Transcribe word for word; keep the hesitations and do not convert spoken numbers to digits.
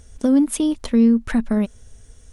Fluency through preparation.